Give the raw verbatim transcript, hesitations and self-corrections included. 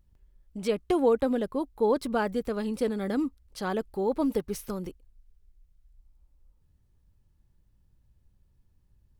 జట్టు ఓటములకు కోచ్ బాధ్యత వహించననడం చాలా కోపం తెప్పిస్తోంది.